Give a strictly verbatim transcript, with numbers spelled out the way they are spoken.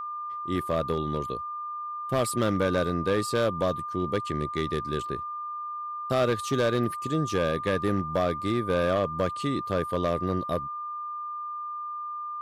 ifadə olunurdu. Fars mənbələrində isə Badkubə kimi qeyd edilirdi. Tarixçilərin fikrincə, qədim Baqi və ya Baki tayfalarının adları